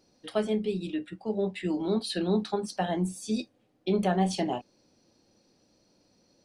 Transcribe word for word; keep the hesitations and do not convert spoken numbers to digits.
Le troisième pays le plus corrompu au monde selon Transparency International.